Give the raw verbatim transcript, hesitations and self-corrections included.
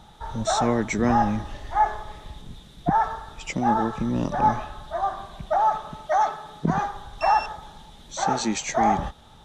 Well, Sarge running. He's trying to work him out there. Says he's treed.